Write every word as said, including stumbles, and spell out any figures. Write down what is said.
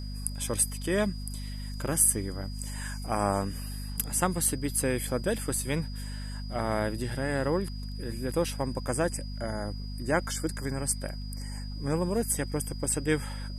шорстке, красиве. А, сам по собі цей Філадельфус, він а, відіграє роль для того, щоб вам показати, а, як швидко він росте. В минулому році я просто посадив